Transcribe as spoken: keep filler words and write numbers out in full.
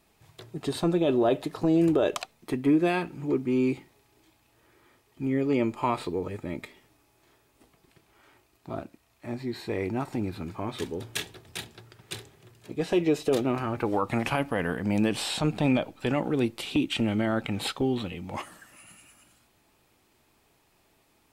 which is something I'd like to clean, but to do that would be nearly impossible, I think. But, as you say, nothing is impossible. I guess I just don't know how to work on a typewriter. I mean, it's something that they don't really teach in American schools anymore.